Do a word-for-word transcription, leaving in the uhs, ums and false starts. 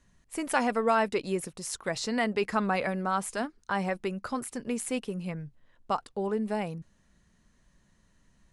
Since I have arrived at years of discretion and become my own master, I have been constantly seeking him, but all in vain.